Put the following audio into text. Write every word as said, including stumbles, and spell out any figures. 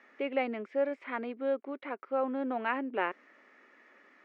देग्लाय नोंसोर सानैबो गु थाखोआवनो नङा होनब्ला?